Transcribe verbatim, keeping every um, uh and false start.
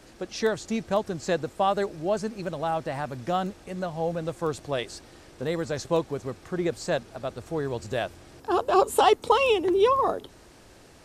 But Sheriff Steve Pelton said the father wasn't even allowed to have a gun in the home in the first place. The neighbors I spoke with were pretty upset about the four-year-old's death. Outside playing in the yard.